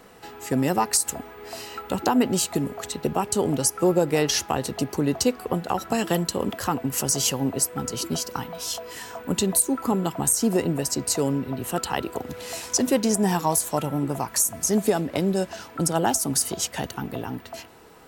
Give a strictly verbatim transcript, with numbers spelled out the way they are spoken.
für mehr Wachstum. Doch damit nicht genug. Die Debatte um das Bürgergeld spaltet die Politik und auch bei Rente und Krankenversicherung ist man sich nicht einig. Und hinzu kommen noch massive Investitionen in die Verteidigung. Sind wir diesen Herausforderungen gewachsen? Sind wir am Ende unserer Leistungsfähigkeit angelangt?